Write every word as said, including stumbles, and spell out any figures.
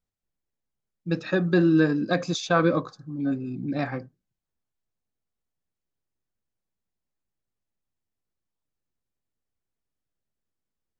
بتحب ال- الأكل الشعبي أكتر من ال... من أي حاجة؟